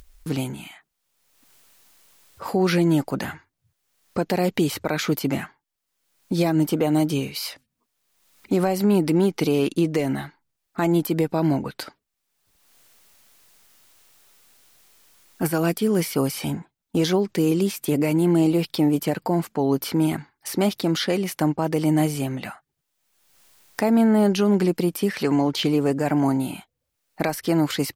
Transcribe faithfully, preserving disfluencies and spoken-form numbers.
Хуже некуда. Поторопись, прошу тебя. Я на тебя надеюсь. И возьми Дмитрия и Дэна. Они тебе помогут. Золотилась осень, и желтые листья, гонимые легким ветерком в полутьме, с мягким шелестом падали на землю. Каменные джунгли притихли в молчаливой гармонии, раскинувшись